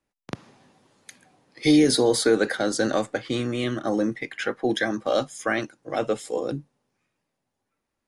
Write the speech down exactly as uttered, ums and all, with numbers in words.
He is also the cousin of Bohemian Olympic triple jumper Frank Rutherford.